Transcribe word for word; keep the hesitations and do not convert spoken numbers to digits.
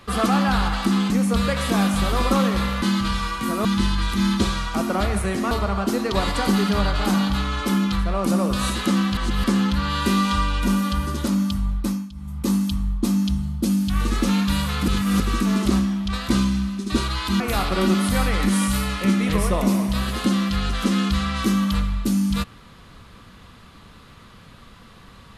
Zavala, Houston, Texas. Saludos, brother. Saludos. A través de Mano para Matilde Guarchán, dice por acá. Saludos, saludos. Vaya Producciones en vivo. Eso.